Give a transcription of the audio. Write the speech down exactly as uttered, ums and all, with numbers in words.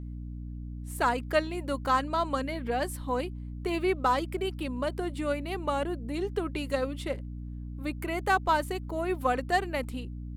સાઈકલની દુકાનમાં મને રસ હોય તેવી બાઈકની કિંમતો જોઈને મારું દિલ તૂટી ગયું છે. વિક્રેતા પાસે કોઈ વળતર નથી.